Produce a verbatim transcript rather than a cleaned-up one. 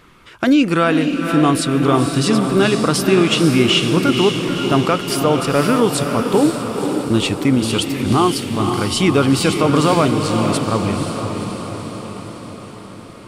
Они играли в финансовую грамотность, здесь запоминали простые очень вещи. Вот это вот там как-то стало тиражироваться. Потом, значит, и Министерство финансов, Банк России, даже Министерство образования занялись проблемой.